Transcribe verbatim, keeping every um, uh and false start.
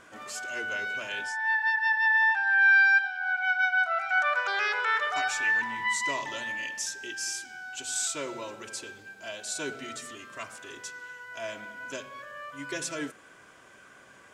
oboe players. Actually, when you start learning it, it's just so well written, uh, so beautifully crafted, um, that you get over